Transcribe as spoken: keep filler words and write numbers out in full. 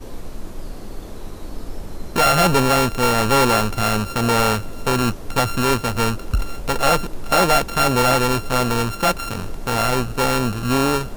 Yeah, I have been running for a very long time, somewhere thirty plus years I think, but all, all that time without any formal instruction. So I joined you